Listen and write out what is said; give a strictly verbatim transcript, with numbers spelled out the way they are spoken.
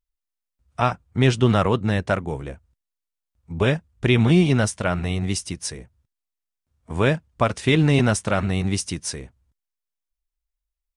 А. Международная торговля. Б. Прямые иностранные инвестиции. В. Портфельные иностранные инвестиции.